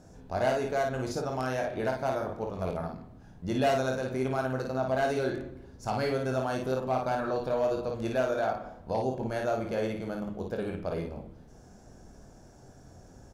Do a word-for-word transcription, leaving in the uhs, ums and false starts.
പരാതിക്കാരന് വിശദമായ ഇടക്കാല റിപ്പോർട്ട് നൽകണം. ജില്ലാതലത്തിൽ തീരുമാനമെടുക്കുന്ന പരാതികൾ സമയബന്ധിതമായി തീർപ്പാക്കാനുള്ള ഉത്തരവാദിത്വം ജില്ലാതല വകുപ്പ് മേധാവിക്കായിരിക്കുമെന്നും ഉത്തരവിൽ പറയുന്നു.